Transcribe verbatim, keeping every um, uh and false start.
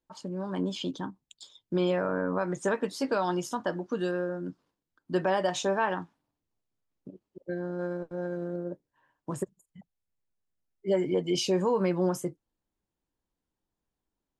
Absolument magnifique, hein. Mais, euh, ouais, mais c'est vrai que tu sais qu'en Islande, tu as beaucoup de, de balades à cheval, hein. Euh, euh, bon, c'est- il y a, il y a des chevaux, mais bon, c'est